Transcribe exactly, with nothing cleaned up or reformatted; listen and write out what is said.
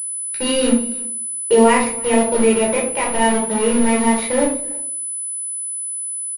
E eu acho que ela poderia até ficar brava com ele, mas a chance